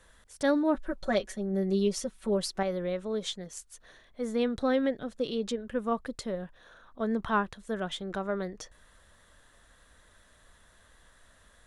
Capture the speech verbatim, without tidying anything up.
Still more perplexing than the use of force by the revolutionists is the employment of the agent provocateur on the part of the Russian government.